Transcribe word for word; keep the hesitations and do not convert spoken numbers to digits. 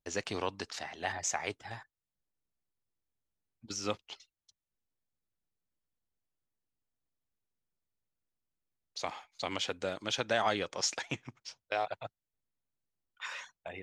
ذكي وردة فعلها ساعتها. بالظبط. صح صح، مشهد ده مشهد ده يعيط اصلا. مشهد ده-